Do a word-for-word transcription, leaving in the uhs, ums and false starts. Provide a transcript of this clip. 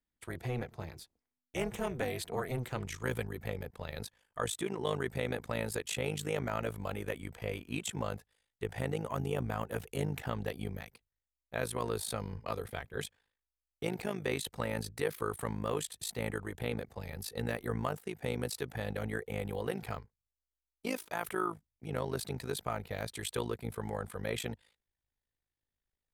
repayment plans. Income-based or income-driven repayment plans are student loan repayment plans that change the amount of money that you pay each month depending on the amount of income that you make, as well as some other factors. Income-based plans differ from most standard repayment plans in that your monthly payments depend on your annual income. If after, you know, listening to this podcast, you're still looking for more information,